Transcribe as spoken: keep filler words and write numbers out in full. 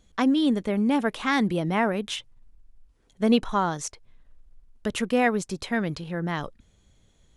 I mean that there never can be a marriage." Then he paused, but Tregear was determined to hear him out.